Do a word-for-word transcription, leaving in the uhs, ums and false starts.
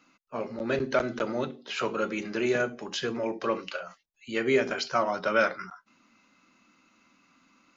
El moment tan temut sobrevindria potser molt prompte, i aviat està a la taverna.